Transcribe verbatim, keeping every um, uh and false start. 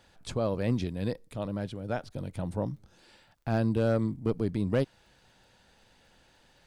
twelve engine in it. Can't imagine where that's going to come from. And um, but we've been ready.